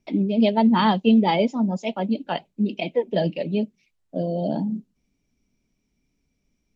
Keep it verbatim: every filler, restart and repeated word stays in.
những cái văn hóa ở phim đấy, xong nó sẽ có những cái những cái tư tưởng kiểu như ờ,